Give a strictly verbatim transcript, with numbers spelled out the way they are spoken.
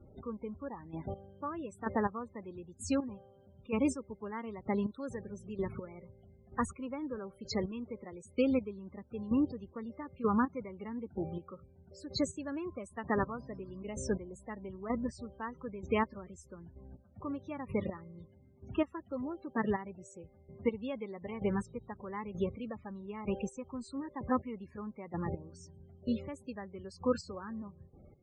contemporanea. Poi è stata la volta dell'edizione che ha reso popolare la talentuosa Drosvilla Foer, ascrivendola ufficialmente tra le stelle dell'intrattenimento di qualità più amate dal grande pubblico. Successivamente è stata la volta dell'ingresso delle star del web sul palco del Teatro Ariston, come Chiara Ferragni, che ha fatto molto parlare di sé, per via della breve ma spettacolare diatriba familiare che si è consumata proprio di fronte ad Amadeus. Il festival dello scorso anno